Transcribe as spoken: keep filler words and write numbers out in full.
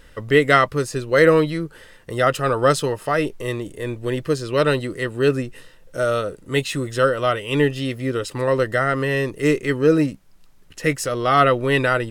a big guy puts his weight on you and y'all trying to wrestle or fight, and and when he puts his weight on you, it really uh, makes you exert a lot of energy. If you're the smaller guy, man, it, it really takes a lot of wind out of you.